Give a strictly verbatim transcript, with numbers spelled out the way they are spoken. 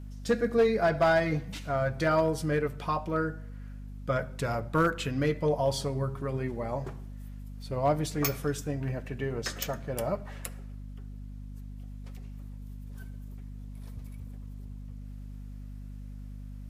Typically, I buy uh, dowels made of poplar, but uh, birch and maple also work really well. So obviously the first thing we have to do is chuck it up.